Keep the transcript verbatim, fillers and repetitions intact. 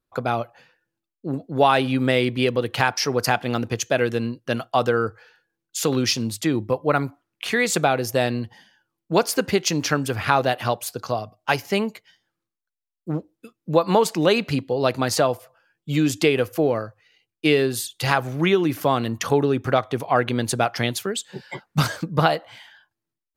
about why you may be able to capture what's happening on the pitch better than than other solutions do. But what I'm curious about is then, what's the pitch in terms of how that helps the club? I think w- what most lay people like myself use data for is to have really fun and totally productive arguments about transfers. But